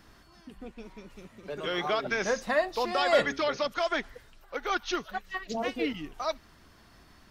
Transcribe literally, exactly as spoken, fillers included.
Yo, you got this. Attention. Don't die, baby Taurus. I'm coming. I got you. Hey, I'm...